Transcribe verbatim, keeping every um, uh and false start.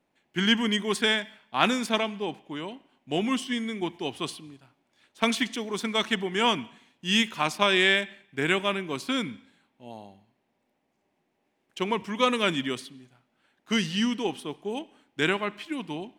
빌립은 이곳에 아는 사람도 없고요, 머물 수 있는 곳도 없었습니다. 상식적으로 생각해 보면 이 가사에 내려가는 것은 어, 정말 불가능한 일이었습니다. 그 이유도 없었고 내려갈 필요도